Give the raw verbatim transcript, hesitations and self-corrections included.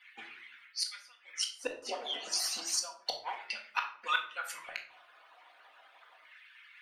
soixante-dix-sept mille six cent trente à Bonne-la-Forêt